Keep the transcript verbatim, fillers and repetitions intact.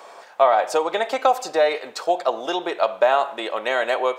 All right, so we're going to kick off today and talk a little bit about the Onera network.